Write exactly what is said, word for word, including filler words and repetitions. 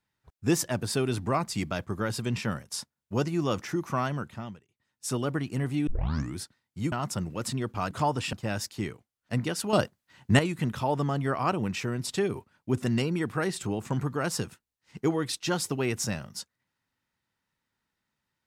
This episode is brought to you by Progressive Insurance. Whether you love true crime or comedy, celebrity interviews, you thoughts on what's in your pod, call the Shopcast Q. And guess what? Now you can call them on your auto insurance too with the Name Your Price tool from Progressive. It works just the way it sounds.